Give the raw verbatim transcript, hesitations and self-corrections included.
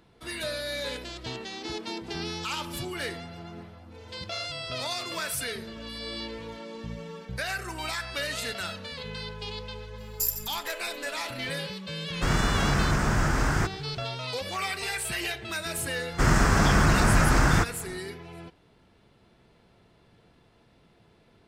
Afule. Orwese. Erura pejena. Ogena merarire. Okoloni ese yek melese.